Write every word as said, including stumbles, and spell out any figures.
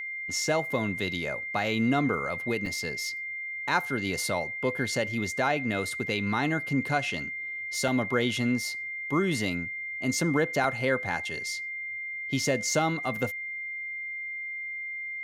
cell phone video by a number of witnesses. After the assault, Booker said he was diagnosed with a minor concussion, some abrasions, bruising, and some ripped out hair patches. He said some of the